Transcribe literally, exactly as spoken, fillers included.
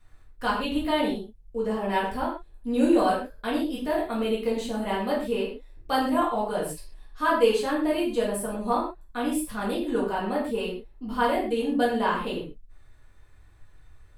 काही ठिकाणी, उदाहरणार्थ न्यूयॉर्क आणि इतर अमेरिकन शहरांमध्ये, पंधरा ऑगस्ट हा देशांतरित जनसमूह आणि स्थानिक लोकांमध्ये भारत दिन बनला आहे.